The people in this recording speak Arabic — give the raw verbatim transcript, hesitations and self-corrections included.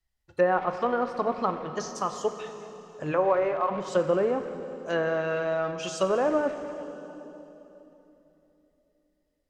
بتاع اصلا انا يا اسطى بطلع من تسعة الصبح، اللي هو ايه، اروح الصيدليه. آه مش الصيدليه بقى.